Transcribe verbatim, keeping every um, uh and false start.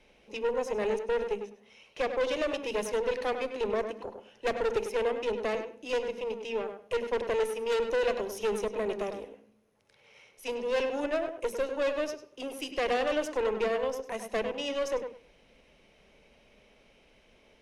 Objetivos nacionales verdes, que apoyen la mitigación del cambio climático, la protección ambiental y, en definitiva, el fortalecimiento de la conciencia planetaria. Sin duda alguna, estos Juegos incitarán a los colombianos a estar unidos en